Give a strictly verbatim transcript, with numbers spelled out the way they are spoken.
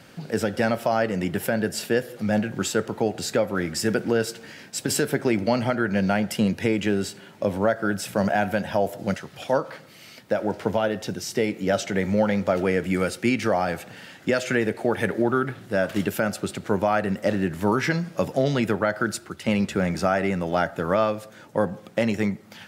is identified in the defendant's fifth amended reciprocal discovery exhibit list, specifically one hundred nineteen pages of records from Advent Health Winter Park that were provided to the state yesterday morning by way of U S B drive. Yesterday, the court had ordered that the defense was to provide an edited version of only the records pertaining to anxiety and the lack thereof, or anything